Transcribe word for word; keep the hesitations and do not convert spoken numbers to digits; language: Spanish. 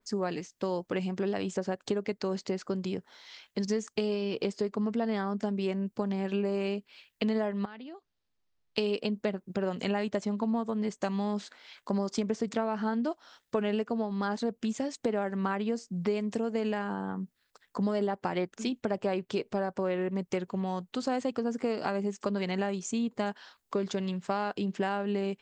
Súbales todo, por ejemplo, la vista, o sea, quiero que todo esté escondido. Entonces, eh, estoy como planeando también ponerle en el armario, eh, en, per- perdón, en la habitación como donde estamos, como siempre estoy trabajando, ponerle como más repisas, pero armarios dentro de la, como de la pared, ¿sí? Para que hay que, para poder meter como, tú sabes, hay cosas que a veces cuando viene la visita, colchón infa- inflable,